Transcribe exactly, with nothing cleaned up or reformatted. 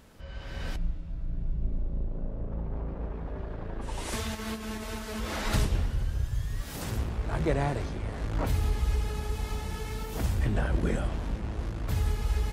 I'll get out of here. And I will.